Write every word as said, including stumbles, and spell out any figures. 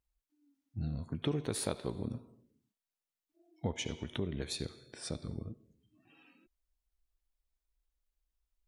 Ну, культура – это саттва гуна. Общая культура для всех – это саттва гуна.